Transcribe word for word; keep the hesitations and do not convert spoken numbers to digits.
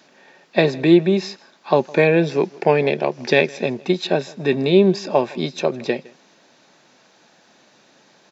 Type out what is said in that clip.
as babies our parents would point at objects and teach us the names of each object